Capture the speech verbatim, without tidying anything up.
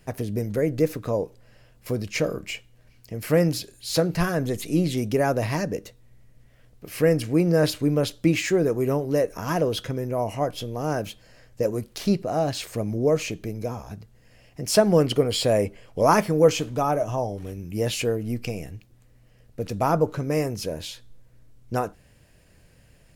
life has been very difficult for the church. And friends, sometimes it's easy to get out of the habit. But friends, we must, we must be sure that we don't let idols come into our hearts and lives that would keep us from worshiping God. And someone's going to say, well, I can worship God at home. And yes, sir, you can. But the Bible commands us not